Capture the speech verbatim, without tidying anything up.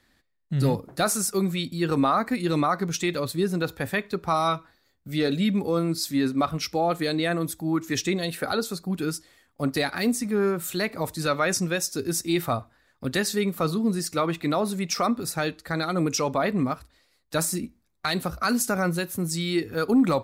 Mhm. So, das ist irgendwie ihre Marke. Ihre Marke besteht aus, wir sind das perfekte Paar, wir lieben uns, wir machen Sport, wir ernähren uns gut, wir stehen eigentlich für alles, was gut ist. Und der einzige Fleck auf dieser weißen Weste ist Eva. Und deswegen versuchen sie es, glaube ich, genauso wie Trump es halt, keine Ahnung, mit Joe Biden macht, dass sie einfach alles daran setzen, sie äh, unglaubwürdig